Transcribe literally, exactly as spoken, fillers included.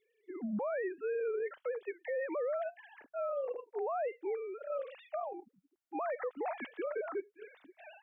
You buy the expensive camera? Oh, why? Oh, microphone.